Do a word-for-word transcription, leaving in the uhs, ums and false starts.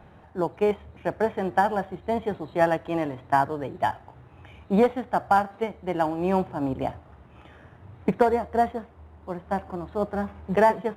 lo que es representar la asistencia social aquí en el estado de Hidalgo. Y es esta parte de la unión familiar. Victoria, gracias por estar con nosotras. Gracias